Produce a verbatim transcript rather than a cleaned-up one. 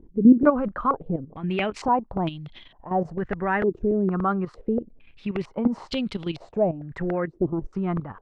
The Negro had caught him on the outside plane, as, with the bridle trailing among his feet, he was instinctively straying towards the hacienda.